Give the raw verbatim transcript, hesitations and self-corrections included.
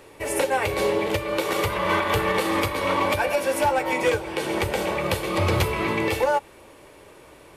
Tonight. That doesn't sound like you do. Well.